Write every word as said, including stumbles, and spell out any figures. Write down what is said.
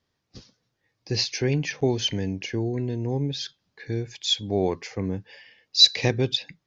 The strange horseman drew an enormous curved sword from a scabbard